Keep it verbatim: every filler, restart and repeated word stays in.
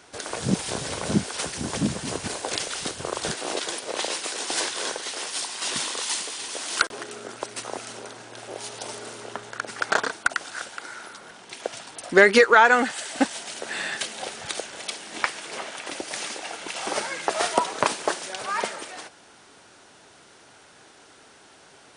Better get right on.